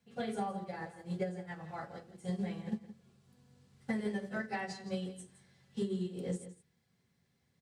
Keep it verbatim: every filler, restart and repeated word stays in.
He plays all the guys, and he doesn't have a heart like the Tin Man. And then the third guy she meets, he is